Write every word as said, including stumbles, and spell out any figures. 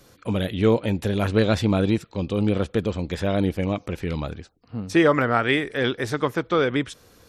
Hombre, yo entre Las Vegas y Madrid, con todos mis respetos, aunque se hagan IFEMA, prefiero Madrid. Sí, hombre, Madrid el, es el concepto de V I Ps